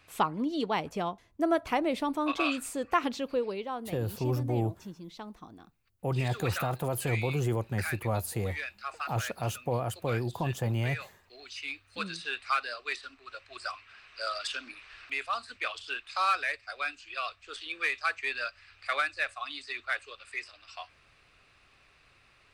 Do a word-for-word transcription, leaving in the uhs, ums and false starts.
防疫外交。那么台美双方这一次大致会围绕哪一些的内容进行商讨呢？Od nejakého startovacieho bodu životnej situácie až, až, po, až po jej ukončenie. 或者是他的卫生部的部长的声明，美方是表示他来台湾主要就是因为他觉得台湾在防疫这一块做得非常的好。